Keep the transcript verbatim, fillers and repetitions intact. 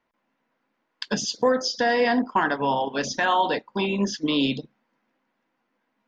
A sports day and carnival was held at Queensmead.